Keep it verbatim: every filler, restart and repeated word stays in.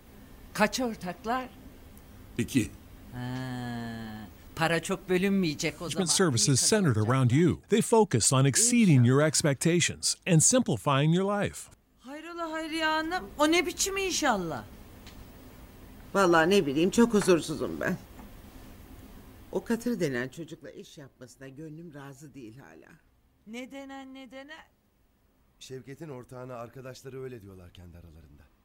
Kaç ortaklar? İki. Ha, para çok bölünmeyecek o zaman. Services centered around you. They focus on exceeding your expectations and simplifying your life. Hayrola Hayriye Hanım? O ne biçim inşallah? Vallahi ne bileyim, çok huzursuzum ben. O Katır denen çocukla iş yapmasına gönlüm razı değil hala. Ne denen ne denen? Şevket'in ortağına arkadaşları öyle diyorlar kendi aralarında.